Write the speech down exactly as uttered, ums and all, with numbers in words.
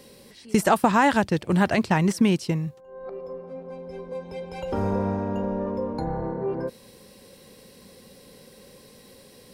Sie ist auch verheiratet und hat ein kleines Mädchen.